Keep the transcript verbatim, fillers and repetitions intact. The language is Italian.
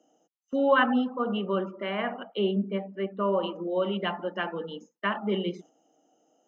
Fu amico di Voltaire e interpretò i ruoli da protagonista delle sue